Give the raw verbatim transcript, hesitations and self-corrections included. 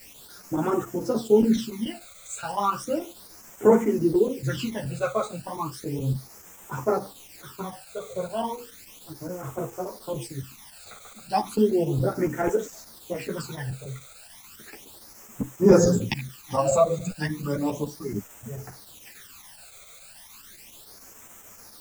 Мамандық болса, соның ішінде саласы профиль дейді ғой, защита безопасной информации болады. Ақпарат, ақпаратты қорғау, ақпаратқа қауіпсіздік. Жақсы болды, бірақ мен қазір вообще басқа айтып Yes, I'm